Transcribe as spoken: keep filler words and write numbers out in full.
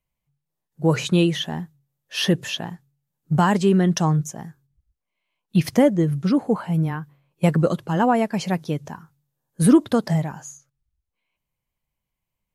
Głośniejsze, szybsze, bardziej męczące. I wtedy w brzuchu Henia jakby odpalała jakaś rakieta. Zrób to teraz.